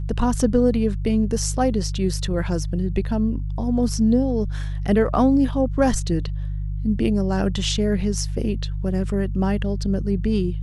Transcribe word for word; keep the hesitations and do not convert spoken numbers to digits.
The possibility of being the slightest use to her husband had become almost nil, and her only hope rested in being allowed to share his fate, whatever it might ultimately be.